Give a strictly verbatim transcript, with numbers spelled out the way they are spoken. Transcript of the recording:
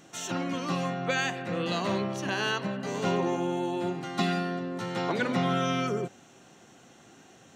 Should've moved back a long time ago. I'm gonna move.